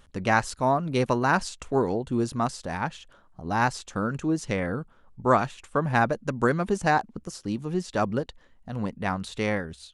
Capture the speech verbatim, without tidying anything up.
The Gascon gave a last twirl to his mustache, a last turn to his hair, brushed from habit the brim of his hat with the sleeve of his doublet, and went downstairs.